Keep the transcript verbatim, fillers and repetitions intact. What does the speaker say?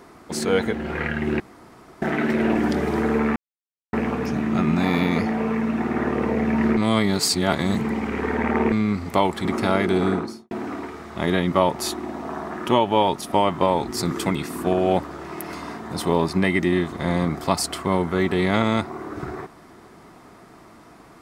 circuit. And there, oh yes, yeah, yeah. Mm, volt indicators, eighteen volts, twelve volts, five volts and twenty-four, as well as negative and plus twelve V D R.